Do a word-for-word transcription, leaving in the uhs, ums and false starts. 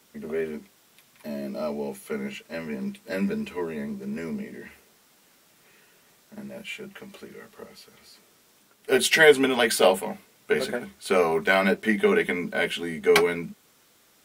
activated, and I will finish invent inventorying the new meter, and that should complete our process. It's transmitted like cell phone, basically. Okay. So down at Pico, they can actually go in